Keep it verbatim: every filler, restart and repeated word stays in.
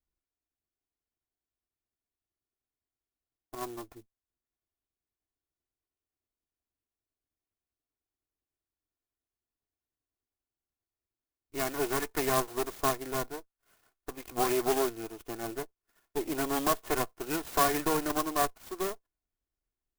Anladım. Yani özellikle yazları sahillerde tabii ki voleybol oynuyoruz genelde. Ve inanılmaz terattırıyor. Sahilde oynamanın artısı da